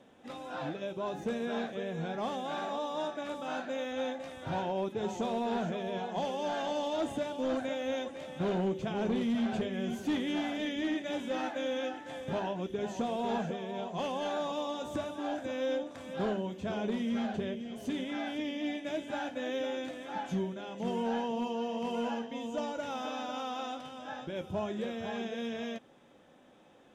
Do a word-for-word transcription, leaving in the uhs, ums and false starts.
لباس احرام منه پادشاه آسمونه نوکری که سینه زنه پادشاه آسمونه نوکری که سینه زنه جونمو میذارم به پای